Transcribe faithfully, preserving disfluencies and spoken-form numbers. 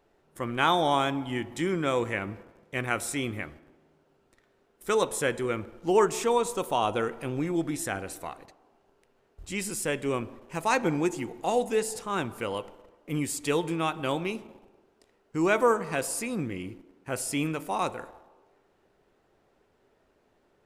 From now on you do know him and have seen him." Philip said to him, "Lord, show us the Father, and we will be satisfied." Jesus said to him, "Have I been with you all this time, Philip, and you still do not know me? Whoever has seen me has seen the Father.